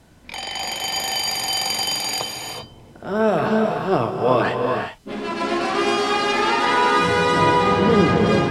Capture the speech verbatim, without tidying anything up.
Oh, oh boy.